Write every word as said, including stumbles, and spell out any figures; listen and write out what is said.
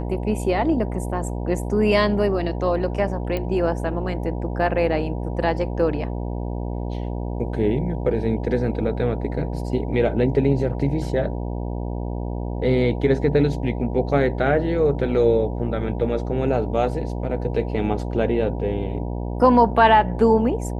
artificial y lo que estás estudiando y bueno, todo lo que has aprendido hasta el momento en tu carrera y en tu trayectoria. Ok, me parece interesante la temática. Sí, mira, la inteligencia artificial, eh, ¿quieres que te lo explique un poco a detalle o te lo fundamento más como las bases para que te quede más claridad de... Como para dummies,